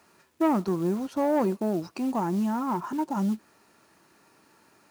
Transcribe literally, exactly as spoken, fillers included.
야, 너 왜 웃어? 이거 웃긴 거 아니야. 하나도 안 웃...